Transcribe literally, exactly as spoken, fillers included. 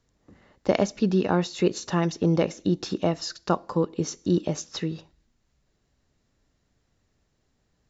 the S P D R Straits Times Index E T F stock code is E S three